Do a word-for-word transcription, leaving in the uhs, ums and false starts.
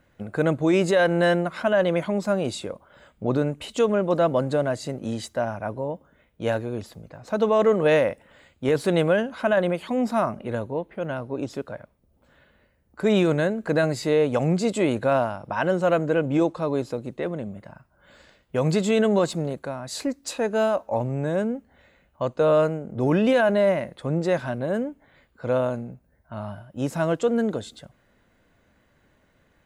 그는 보이지 않는 하나님의 형상이시요 모든 피조물보다 먼저 나신 이시다라고 이야기하고 있습니다. 사도 바울은 왜 예수님을 하나님의 형상이라고 표현하고 있을까요? 그 이유는 그 당시에 영지주의가 많은 사람들을 미혹하고 있었기 때문입니다. 영지주의는 무엇입니까? 실체가 없는 어떤 논리 안에 존재하는 그런 이상을 쫓는 것이죠.